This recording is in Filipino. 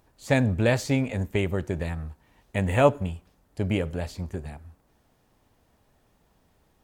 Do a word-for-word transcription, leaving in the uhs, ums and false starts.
Send blessing and favor to them, and help me to be a blessing to them.